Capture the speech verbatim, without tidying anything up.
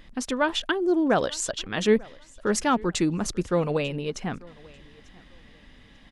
As to rush, I little relish such a measure, for a scalp or two must be thrown away in the attempt.